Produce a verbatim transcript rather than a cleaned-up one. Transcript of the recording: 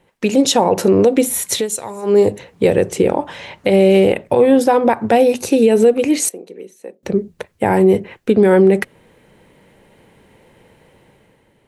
bilinçaltında bir stres anı yaratıyor. Ee, o yüzden ben, belki yazabilirsin gibi hissettim. Yani bilmiyorum ne